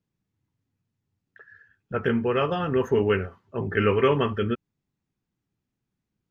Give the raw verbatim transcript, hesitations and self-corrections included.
La temporada no fue buena, aunque logró mantener